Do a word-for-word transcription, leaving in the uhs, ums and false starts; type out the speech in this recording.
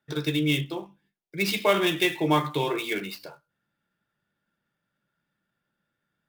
entretenimiento, principalmente como actor y guionista.